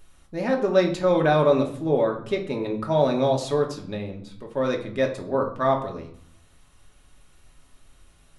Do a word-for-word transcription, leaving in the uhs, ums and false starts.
They had to lay Toad out on the floor, kicking and calling all sorts of names, before they could get to work properly.